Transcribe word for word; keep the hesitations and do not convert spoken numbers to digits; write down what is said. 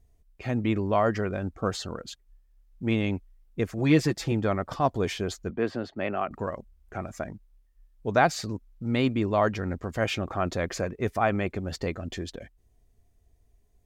can be larger than personal risk. Meaning, if we as a team don't accomplish this, the business may not grow, kind of thing. Well, that's maybe larger in a professional context than if I make a mistake on Tuesday.